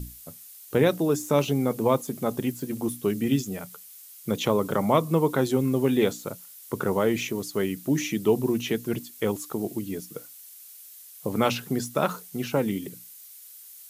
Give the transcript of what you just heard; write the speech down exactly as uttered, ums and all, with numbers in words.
Пряталась сажень на двадцать на тридцать в густой березняк. Начало громадного казенного леса, покрывающего своей пущей добрую четверть Элского уезда. В наших местах не шалили.